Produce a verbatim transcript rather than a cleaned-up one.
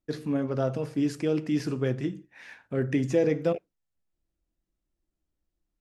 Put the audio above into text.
सिर्फ मैं बताता हूँ, फीस केवल तीस रुपए थी। और टीचर एकदम